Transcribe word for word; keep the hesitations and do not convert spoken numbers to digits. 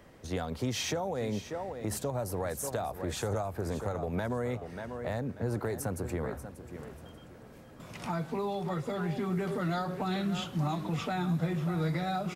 Young. He's showing he still has the right stuff. He showed off his incredible memory and has a great sense of humor. I flew over thirty-two different airplanes when Uncle Sam paid for the gas.